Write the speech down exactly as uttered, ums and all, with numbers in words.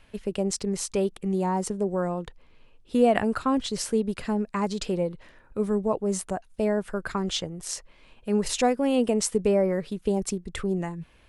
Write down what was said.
against a mistake in the eyes of the world. He had unconsciously become agitated over what was the affair of her conscience, and was struggling against the barrier he fancied between them.